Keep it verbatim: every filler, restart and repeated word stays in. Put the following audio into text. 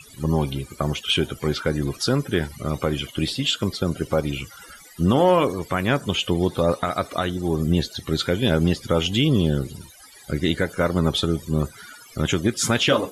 многие, потому что все это происходило в центре Парижа, в туристическом центре Парижа. Но понятно, что вот о, о, о его месте происхождения, о месте рождения, и как Кармен абсолютно... Значит, говорит, сначала